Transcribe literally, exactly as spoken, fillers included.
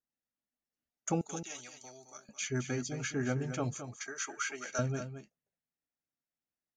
中国电影博物馆是北京市人民政府直属事业单位。